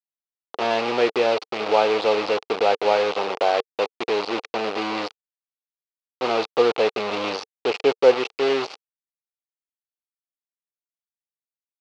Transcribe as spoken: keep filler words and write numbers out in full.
And you might be asking why there's all these extra black wires on the back. That's because each one of these, when I was prototyping these, the shift registers,